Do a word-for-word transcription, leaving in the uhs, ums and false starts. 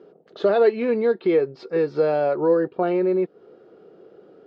So how about you and your kids? Is uh, Rory playing any?